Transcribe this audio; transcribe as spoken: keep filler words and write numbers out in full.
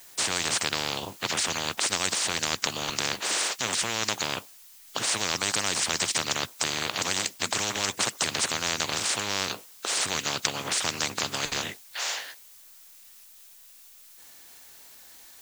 強いですけど、やっぱそのつながり強いなと思うんで、なんかそれはなんかすごいアメリカナイズされてきたんだなっていう、アメリカグローバル化っていうんですかね、だからそれはすごいなと思います、さんねんかんの間に。